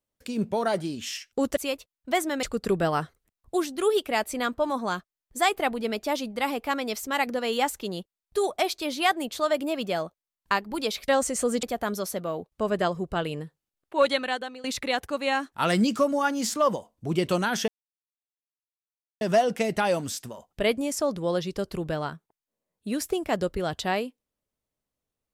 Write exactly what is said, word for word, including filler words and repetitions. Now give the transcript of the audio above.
Kým poradíš? Utrcieť? Vezmeme Trubela. Už druhýkrát si nám pomohla. Zajtra budeme ťažiť drahé kamene v Smaragdovej jaskyni. Tu ešte žiadny človek nevidel. Ak budeš chcel si slziť ťa tam so sebou, povedal Hupalín. Pôjdem rada, milí škriatkovia. Ale nikomu ani slovo. Bude to naše veľké tajomstvo. Predniesol dôležito Trubela. Justínka dopila čaj